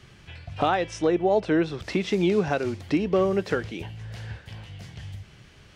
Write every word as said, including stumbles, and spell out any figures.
Hi, it's Slade Walters teaching you how to debone a turkey.